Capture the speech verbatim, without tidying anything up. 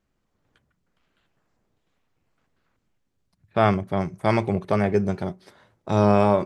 فاهمك فاهم فاهمك ومقتنع جدا كمان.